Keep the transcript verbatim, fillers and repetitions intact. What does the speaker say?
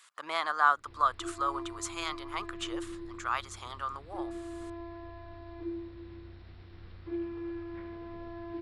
The man allowed the blood to flow into his hand and handkerchief and dried his hand on the wall.